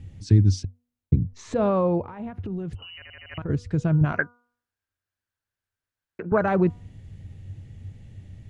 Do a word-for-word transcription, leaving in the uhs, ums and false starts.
say the same thing. So I have to live first because I'm not a, what I would